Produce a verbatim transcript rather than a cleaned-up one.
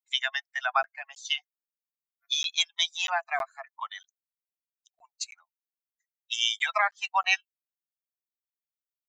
específicamente la marca M G, y él me lleva a trabajar con él, un chino. Y yo trabajé con él